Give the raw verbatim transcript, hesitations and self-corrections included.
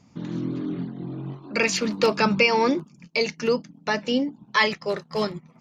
Resultó campeón el Club Patín Alcorcón.